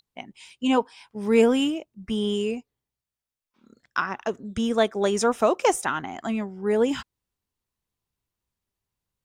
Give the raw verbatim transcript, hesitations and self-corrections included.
in. You know, really be, uh, be like laser focused on it. Like really